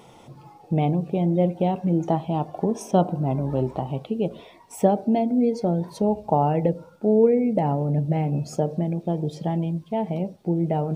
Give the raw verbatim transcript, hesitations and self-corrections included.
मेनू के अंदर क्या मिलता है आपको, सब मेनू मिलता है, ठीक है। सब मेनू is also called pull down menu. सब मेनू का दूसरा नेम क्या है, पुल डाउन